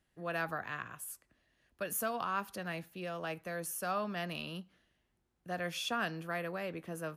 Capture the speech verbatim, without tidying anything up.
whatever ask. But so often I feel like there's so many that are shunned right away because of